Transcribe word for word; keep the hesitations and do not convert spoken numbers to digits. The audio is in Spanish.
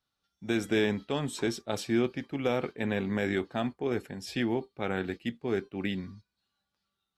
Desde entonces ha sido titular en el mediocampo defensivo para el equipo de Turín.